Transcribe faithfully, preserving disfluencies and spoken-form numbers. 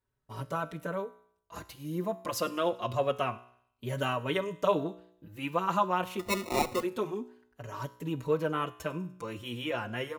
मातापितरौ अतीव प्रसन्नौ अभवताम् यदा वयं तौ विवाहवार्षिकम् आचरितुं रात्रिभोजनार्थं बहिः अनयम्।